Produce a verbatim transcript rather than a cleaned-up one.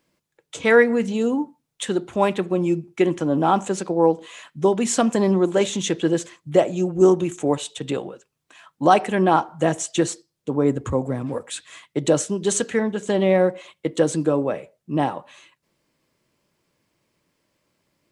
carry with you to the point of when you get into the non-physical world. There'll be something in relationship to this that you will be forced to deal with. Like it or not, that's just the way the program works. It doesn't disappear into thin air. It doesn't go away. Now,